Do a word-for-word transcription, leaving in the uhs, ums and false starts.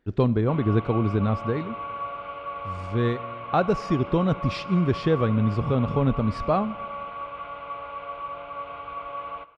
סרטון ביום, בגלל זה קראו לזה נאס דיילי, ועד הסרטון ה-תשעים ושבע, אם אני זוכר נכון את המספר,